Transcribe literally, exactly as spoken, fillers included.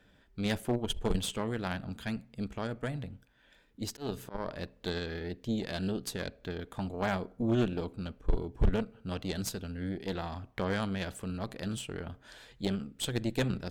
mere fokus på en storyline omkring employer branding, i stedet for at øh, de er nødt til at øh, konkurrere udelukkende på, på løn, når de ansætter nye, eller døjer med at få nok ansøgere, jamen så kan de gennem deres